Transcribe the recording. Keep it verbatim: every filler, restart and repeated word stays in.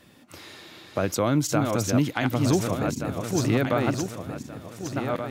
Bald Solms darf das nicht einfach so verhalten. Der Ehepaar hat